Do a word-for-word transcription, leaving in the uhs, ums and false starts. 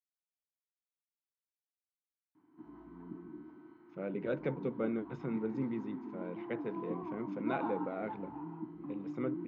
فالإجراءات كانت بتبقى إن مثلا البنزين بيزيد، فالحاجات اللي يعني فاهم، فالنقل بقى أغلى، السماد